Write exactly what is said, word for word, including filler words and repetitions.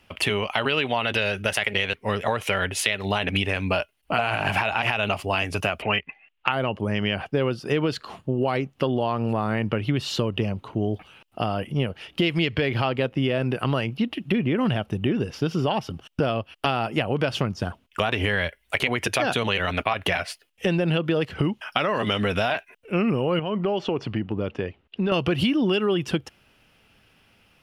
up to. I really wanted to the second day that, or or third, stand in line to meet him, but uh, I've had I had enough lines at that point. I don't blame you. There was it was quite the long line, but he was so damn cool. Uh, you know, gave me a big hug at the end. I'm like, dude, you don't have to do this. This is awesome. So, uh, yeah, we're best friends now. Glad to hear it. I can't wait to talk yeah. to him later on the podcast. And then he'll be like, who? I don't remember that. I don't know. I hugged all sorts of people that day. No, but he literally took